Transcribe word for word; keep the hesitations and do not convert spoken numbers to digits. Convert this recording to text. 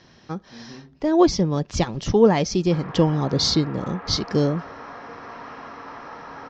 嗯、但为什么讲出来是一件很重要的事呢？史哥，